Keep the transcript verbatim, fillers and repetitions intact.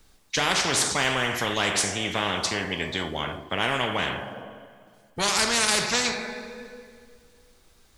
Josh was clamoring for likes and he volunteered me to do one, but I don't know when. Well, I mean, I think